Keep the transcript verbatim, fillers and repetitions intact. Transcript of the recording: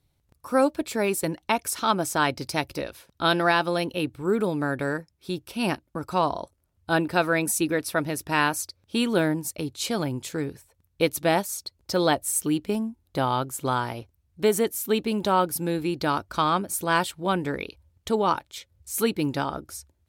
Crowe portrays an ex-homicide detective, unraveling a brutal murder he can't recall. Uncovering secrets from his past, he learns a chilling truth. It's best to let sleeping dogs lie. Visit sleeping dogs movie dot com slash Wondery to watch Sleeping Dogs,